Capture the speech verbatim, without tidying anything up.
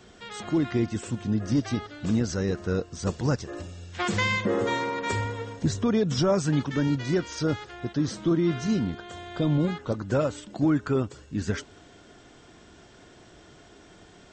Сколько эти сукины дети мне за это заплатят? История джаза, никуда не деться, это история денег. Кому, когда, сколько и за что.